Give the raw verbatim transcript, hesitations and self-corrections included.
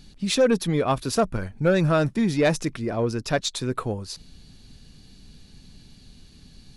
He showed it to me after supper, knowing how enthusiastically I was attached to the cause.